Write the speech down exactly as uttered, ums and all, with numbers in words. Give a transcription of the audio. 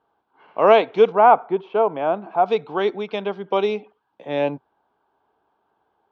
All right, good wrap. Good show, man. Have a great weekend, everybody. And